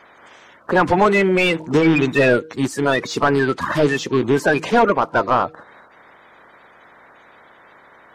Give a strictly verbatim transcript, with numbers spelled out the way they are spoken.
그냥 부모님이 늘 이제 있으면 집안일도 다 해주시고 늘상 케어를 받다가